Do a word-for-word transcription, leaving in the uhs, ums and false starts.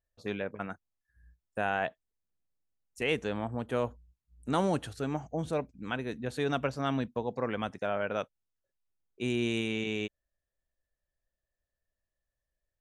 Posible, pana. O sea, sí, tuvimos muchos, no muchos, tuvimos un solo, marico, yo soy una persona muy poco problemática, la verdad. Y